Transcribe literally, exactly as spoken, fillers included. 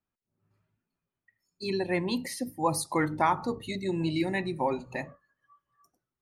Il remix fu ascoltato più di un milione di volte.